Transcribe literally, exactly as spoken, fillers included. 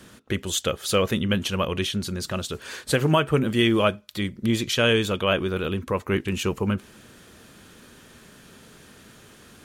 people's stuff. So I think you mentioned about auditions and this kind of stuff. So from my point of view, I do music shows. I go out with a little improv group doing short filming.